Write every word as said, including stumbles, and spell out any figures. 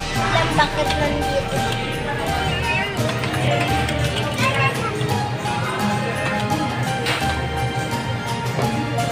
Ilang bakit nandito?